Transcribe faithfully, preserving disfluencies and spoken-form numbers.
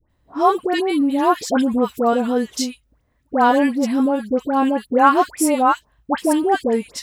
हम कनि निराश अनुभव कऽ रहल छी, कारण जे हमर दोकानक ग्राहक सेवा असंगत अछि।